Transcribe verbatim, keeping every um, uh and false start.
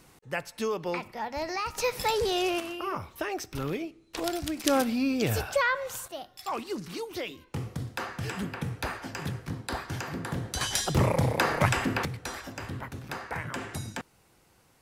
That's doable. I've got a letter for you. Oh, thanks, Bluey. What have we got here? It's a drumstick. Oh, you beauty.